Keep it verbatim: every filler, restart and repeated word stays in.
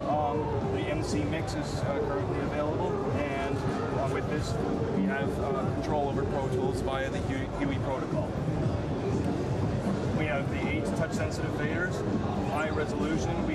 Um, the M C Mix is uh, currently available, and uh, with this we have uh, control over Pro Tools via the Huey protocol. We have the eight touch-sensitive faders, high resolution. We